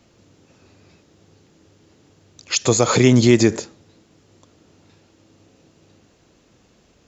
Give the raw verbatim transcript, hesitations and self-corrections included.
что за хрень едет